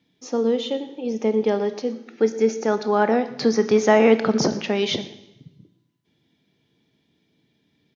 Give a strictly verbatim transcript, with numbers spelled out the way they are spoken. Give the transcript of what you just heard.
Solution is then diluted with distilled water to the desired concentration.